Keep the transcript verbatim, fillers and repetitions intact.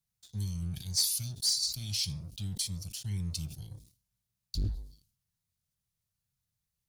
known as Phelps Station due to the train depot.